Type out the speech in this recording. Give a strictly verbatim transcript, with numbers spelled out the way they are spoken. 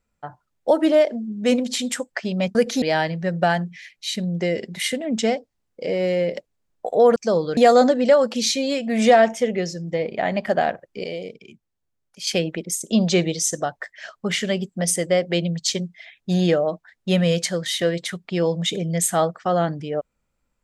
O bile benim için çok kıymetli yani ben ben şimdi düşününce e, orada olur. Yalanı bile o kişiyi yüceltir gözümde. Yani ne kadar e, şey birisi, ince birisi bak. Hoşuna gitmese de benim için yiyor, yemeye çalışıyor ve çok iyi olmuş, eline sağlık falan diyor.